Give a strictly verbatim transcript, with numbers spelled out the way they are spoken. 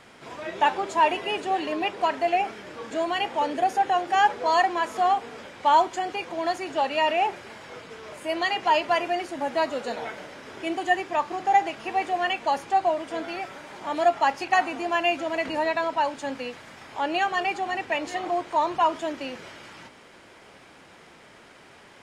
ताकू छाड़ी की जो लिमिट करदेले जो माने पंद्रह सौ टंका पर मास पाउछंती कोनोसी जरिया रे से माने पाई परिबेनी सुभद्रा योजना किंतु जदि प्रकृत रे देखिबे जो माने कष्ट करूछंती हमरो पाचिका दीदी माने जो माने दो हज़ार टंका पाउछंती अन्य माने जो माने पेंशन बहुत कम पाउछंती